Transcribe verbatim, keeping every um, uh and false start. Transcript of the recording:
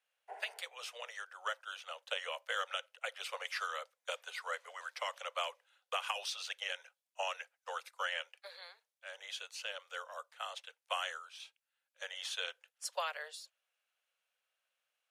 I think it was one of your directors, and I'll tell you off air. I'm not. I just want to make sure I've got this right. But we were talking about the houses again on North Grand, mm-hmm. and he said, "Sam, there are constant fires," and he said, "Squatters."